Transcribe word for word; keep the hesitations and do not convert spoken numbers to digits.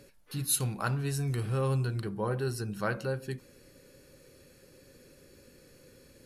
Die zum Anwesen gehörenden Gebäude sind weitläufig